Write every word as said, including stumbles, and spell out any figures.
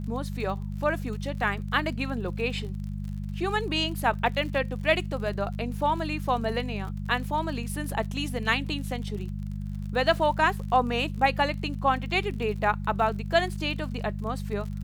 atmosphere for a future time and a given location. Human beings have attempted to predict the weather informally for millennia and formally since at least the nineteenth century. Weather forecasts are made by collecting quantitative data about the current state of the atmosphere